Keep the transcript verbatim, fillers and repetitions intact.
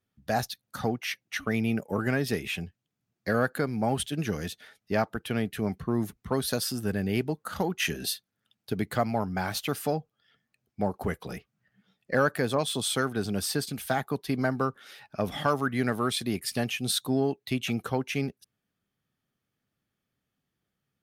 best coach training organization, Erica most enjoys the opportunity to improve processes that enable coaches to become more masterful more quickly. Erica has also served as an assistant faculty member of Harvard University Extension School, teaching coaching